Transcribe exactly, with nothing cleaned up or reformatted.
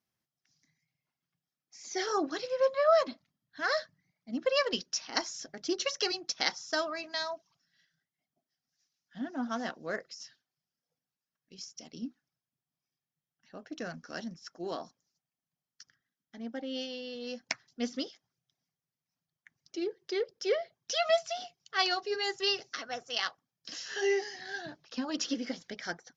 So, what have you been doing? Huh? Anybody have any tests? Are teachers giving tests out right now? I don't know how that works. Are you studying? I hope you're doing good in school. Anybody miss me? Do, do, do, do you miss me? I hope you miss me. I miss you. I can't wait to give you guys big hugs.